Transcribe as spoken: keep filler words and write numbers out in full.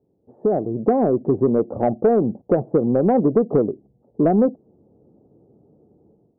serre les dents et que je me cramponne, tâche fermement de décoller. La méthode